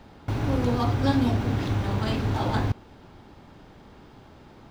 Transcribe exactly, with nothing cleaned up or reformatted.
กูรู้ว่าเรื่องนี้กูผิดนะเว้ยแต่ว่า